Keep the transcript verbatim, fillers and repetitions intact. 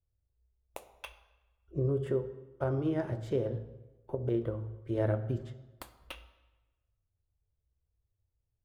Nucu pa mia acel obedo pyera abic.